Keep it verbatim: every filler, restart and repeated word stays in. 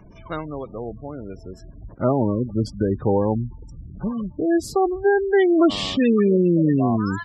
I don't know what the whole point of this is. I don't know, this decorum. There's some vending machine!